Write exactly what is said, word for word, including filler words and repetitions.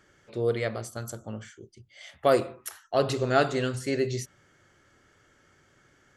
Autori abbastanza conosciuti. Poi oggi come oggi non si regis